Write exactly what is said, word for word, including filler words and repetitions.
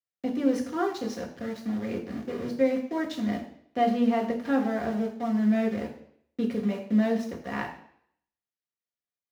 If he was conscious of personal reasons, it was very fortunate that he had the cover of the former motive. He could make the most of that.